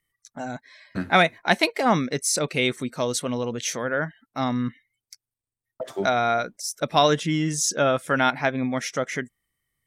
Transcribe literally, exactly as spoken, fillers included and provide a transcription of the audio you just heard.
Uh, hmm. Anyway, I think um it's okay if we call this one a little bit shorter. Um, cool. uh, apologies uh, for not having a more structured